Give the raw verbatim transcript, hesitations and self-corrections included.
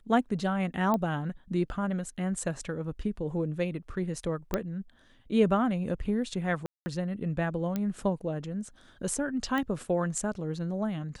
Like the giant Alban, the eponymous ancestor of a people who invaded prehistoric Britain, Eabani appears to have represented in Babylonian folk legends a certain type of foreign settlers in the land.